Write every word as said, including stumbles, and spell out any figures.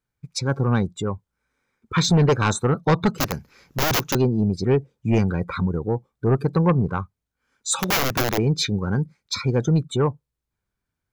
액체가 드러나 있죠. 팔십 년대 가수들은 어떻게든 민족적인 이미지를 유행가에 담으려고 노력했던 겁니다. 서구 알베르인 지금과는 차이가 좀 있죠.